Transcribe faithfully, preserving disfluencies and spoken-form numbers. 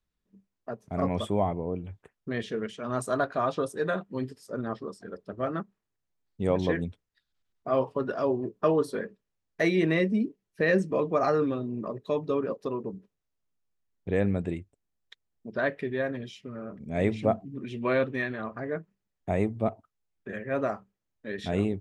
انا هتتقطع. موسوعة بقول لك. ماشي يا باشا، انا هسألك عشر اسئلة وانت تسألني عشر اسئلة، اتفقنا؟ يلا ماشي. بينا. او خد او اول سؤال. اي نادي فاز باكبر عدد من القاب دوري ابطال اوروبا؟ ريال مدريد. متأكد يعني؟ مش عيب مش بقى. مش بايرن يعني او حاجة؟ عيب بقى. يا جدع. ماشي يا عم. عيب.